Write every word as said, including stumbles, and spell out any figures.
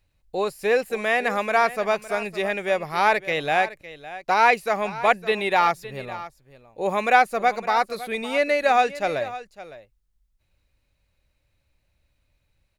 ओ salesman हमरा सभक सङ्ग जेहन व्यवहार कयलक ताहिसँ हम बड्ड निराश भेलहुँ। ओ हमरा सभक बात सुनिए नहि रहल छलय।